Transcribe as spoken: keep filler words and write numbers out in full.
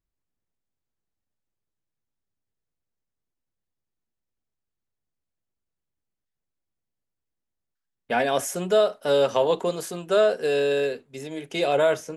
Yani aslında e, hava konusunda e, bizim ülkeyi ararsın.